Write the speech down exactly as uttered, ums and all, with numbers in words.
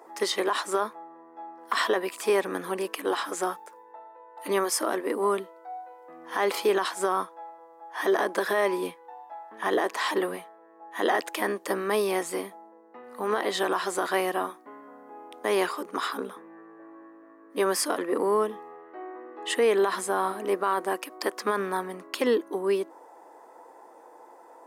تجي لحظة أحلى بكتير من هوليك اللحظات. اليوم السؤال بيقول: هل في لحظة هالقد غالية، هالقد حلوة، هالقد كانت مميزة وما إجا لحظة غيرها لياخد محلها؟ اليوم السؤال بيقول: شو هي اللحظة اللي بعدك بتتمنى من كل قويت